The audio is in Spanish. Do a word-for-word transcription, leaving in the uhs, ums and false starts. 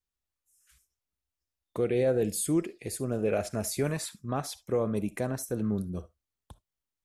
Corea del Sur es una de las naciones más pro-americanas del mundo.